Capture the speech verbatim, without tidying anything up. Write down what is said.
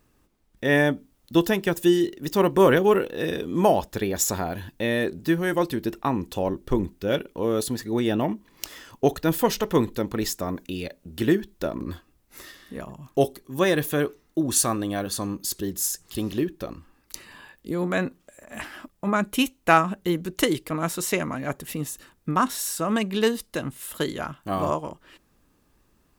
Eh, då tänker jag att vi, vi tar och börjar vår eh, matresa här. Eh, du har ju valt ut ett antal punkter eh, som vi ska gå igenom. Och den första punkten på listan är gluten. Ja. Och vad är det för osanningar som sprids kring gluten? Jo, men om man tittar i butikerna så ser man ju att det finns massor med glutenfria ja. varor.